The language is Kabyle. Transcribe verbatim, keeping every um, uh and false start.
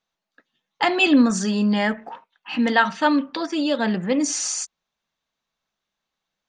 Am yilmeẓyen akk, ḥemmleɣ tameṭṭut i iɣelben s ssetta.